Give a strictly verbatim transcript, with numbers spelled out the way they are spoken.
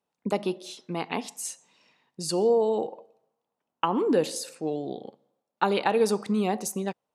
dat ik mij echt zo anders voel. Allee, ergens ook niet. Hè. Het is niet dat